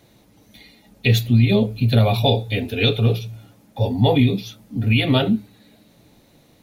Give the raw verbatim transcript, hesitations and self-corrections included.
Estudió y trabajó, entre otros, con Möbius, Riemann,